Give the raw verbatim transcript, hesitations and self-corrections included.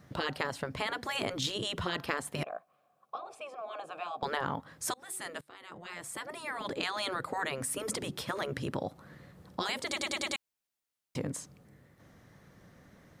podcast from Panoply and G E Podcast Theater. All of season one is available now, so listen to find out why a seventy-year-old alien recording seems to be killing people. All you have to do, do, do, do, do, do.